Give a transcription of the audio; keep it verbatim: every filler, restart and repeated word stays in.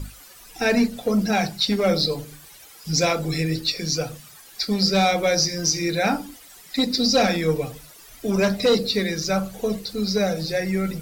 ariko nta kibazo nzaguherekeza tuzabaza inzira ntituzayoba uratekereza ko tuzajyayo